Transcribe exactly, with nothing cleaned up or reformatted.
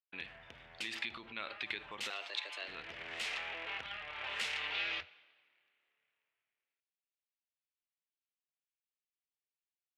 Listki kupna ticketportal tečka cé zet.